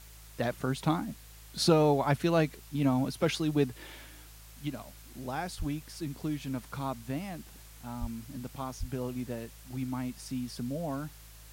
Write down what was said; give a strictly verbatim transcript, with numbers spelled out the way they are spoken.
that first time. So I feel like, you know, especially with, you know, last week's inclusion of Cobb Vanth um, and the possibility that we might see some more,